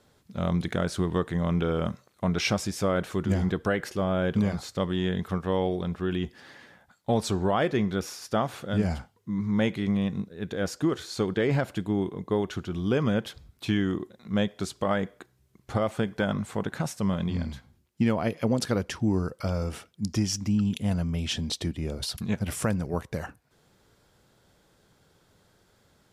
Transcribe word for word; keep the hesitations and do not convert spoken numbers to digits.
um, the guys who are working on the on the chassis side for doing yeah. the brake slide yeah. and stubby and control, and really also writing this stuff and yeah. making it as good. So they have to go go to the limit to make this bike perfect then for the customer in the mm. end. You know, I, I once got a tour of Disney Animation Studios. Yeah. I had a friend that worked there.